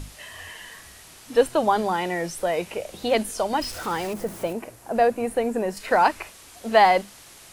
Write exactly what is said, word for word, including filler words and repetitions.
Just the one-liners, like, he had so much time to think about these things in his truck that